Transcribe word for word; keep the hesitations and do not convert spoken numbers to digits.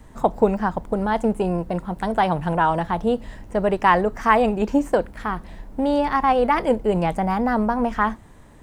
ขอบคุณค่ะขอบคุณมากจริงๆเป็นความตั้งใจของทางเรานะคะที่จะบริการลูกค้าอย่างดีที่สุดค่ะมีอะไรด้านอื่นๆอยากจะแนะนำบ้างไหมคะ